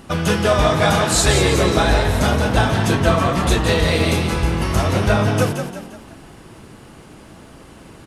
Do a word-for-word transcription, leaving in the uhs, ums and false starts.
Doctor Dog, I'll save a life. I'm a doctor dog today. I'm a doctor.